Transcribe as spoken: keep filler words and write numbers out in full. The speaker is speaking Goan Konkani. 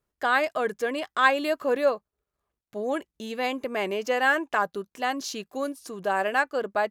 कांय अडचणी आयल्यो खऱ्यो, पूण इव्हेंट मॅनेजरान तातूंतल्यान शिकून सुदारणा करपाची